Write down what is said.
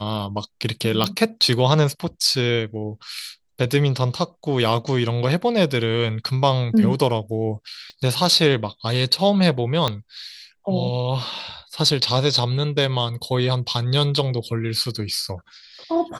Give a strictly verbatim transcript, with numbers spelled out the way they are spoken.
아, 막 이렇게 음. 라켓 쥐고 하는 스포츠, 뭐, 배드민턴, 탁구, 야구 이런 거 해본 애들은 금방 음. 배우더라고. 근데 사실 막 아예 처음 해보면, 어. 어, 사실 자세 잡는 데만 거의 한 반년 정도 걸릴 수도 있어. 아,